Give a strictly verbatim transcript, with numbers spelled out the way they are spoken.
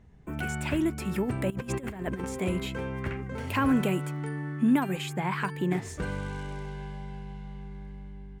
is tailored to your baby's development stage. Cow and Gate, nourish their happiness.